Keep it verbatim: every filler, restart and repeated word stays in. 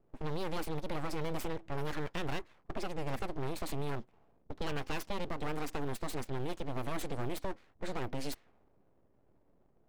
Μια διάσημη προβάζει ανένταση που ανέχαν άντρα, ο οποίος έκανε τη τελευταία του πνοή στο σημείο. Η κυρία Μακάστερ είπε ότι ο άντρας ήταν γνωστός στην αστυνομία και επιβεβαίωσε τη γονείς του, πως ήταν επίσης